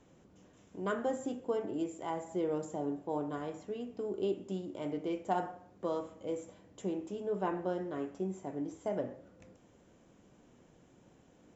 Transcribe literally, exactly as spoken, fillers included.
number sequence is S zero seven four nine three two eight D and the date of birth is twenty November nineteen seventy seven